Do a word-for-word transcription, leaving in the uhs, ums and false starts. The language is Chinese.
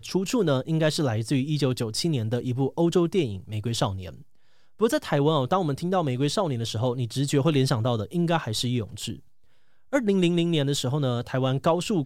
出处呢应该是来自于一九九七年的一部欧洲电影《玫瑰少年》。不过在台湾哦，当我们听到《玫瑰少年》的时候，你直觉会联想到的应该还是叶永志。二零零零年的时候呢，台湾高速